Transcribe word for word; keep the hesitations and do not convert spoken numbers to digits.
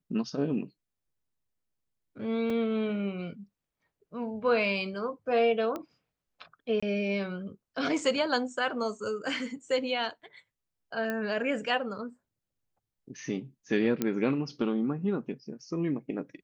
No sabemos. Mm, bueno, pero em, ay, sería lanzarnos, o sea, sería ah, arriesgarnos. Sí, sería arriesgarnos, pero imagínate, o sea, solo imagínate.